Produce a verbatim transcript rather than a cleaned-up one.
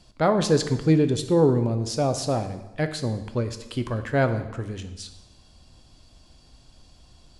Bowers has completed a storeroom on the south side, an excellent place to keep our traveling provisions.